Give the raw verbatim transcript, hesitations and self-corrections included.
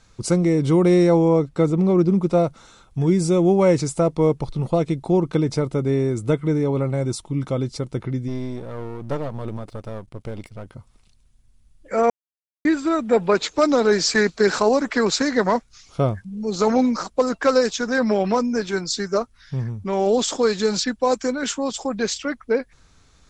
څنګه جوړې او کزمنګ اوریدونکو ته مویز ووایي چې ستا په پښتونخوا کې کور کلی چرته دی، زده کړې دی ولنه د سکول کالج چرته کړی دی او دغه معلومات راته په پیل کې راکا. زه د بچپن رئیسې په خبر کې اوسېږم. ها زمون خپل کلی چې دی مومند ایجنسی دا، نو اوس خو ایجنسی پاتې نشو، اوس خو ډیسټریکټ دی.